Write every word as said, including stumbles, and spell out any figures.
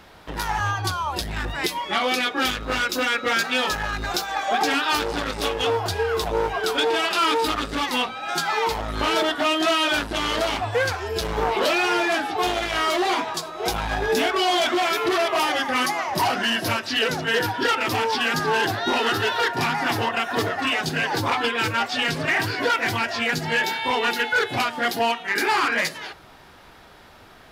That one a brand, brand, brand, brand new. We can't ask for something. We can't ask for something. Barbican lawless or what? Lawless boy or what? You know we're going to a Barbican. Police are chase me. You never chase me. But when we flip past the phone, I couldn't face me. Babylon are chase me. You never chase me. But when we flip past the phone, me lawless.